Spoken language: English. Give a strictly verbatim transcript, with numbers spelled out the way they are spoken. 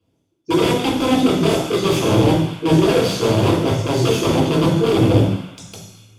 The occupant of that position is also a physician to the queen.